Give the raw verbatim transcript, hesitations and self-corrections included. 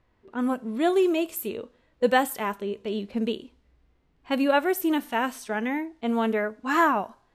on what really makes you the best athlete that you can be. Have you ever seen a fast runner and wonder, wow,